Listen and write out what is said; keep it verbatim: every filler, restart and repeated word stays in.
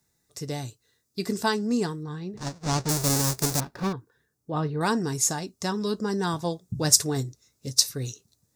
today. You can find me online at robin van auken dot com. While you're on my site, download my novel, West Wind. It's free.